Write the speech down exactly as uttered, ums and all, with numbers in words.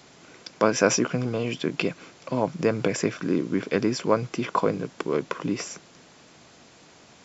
but subsequently managed to get all of them back safely with at least one thief caught in the by Police